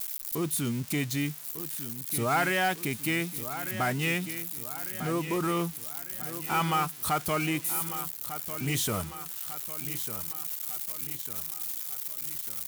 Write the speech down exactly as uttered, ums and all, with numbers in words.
otu nkeji tụgharịa keke banye n'okporo ama Catholic Mission.